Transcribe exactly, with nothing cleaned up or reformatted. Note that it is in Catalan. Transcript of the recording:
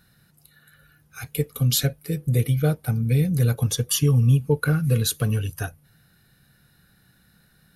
Aquest concepte deriva també de la concepció unívoca de l'espanyolitat.